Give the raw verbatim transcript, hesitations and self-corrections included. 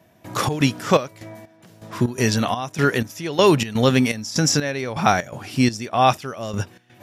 Cody Cook, who is an author and theologian living in Cincinnati, Ohio. He is the author of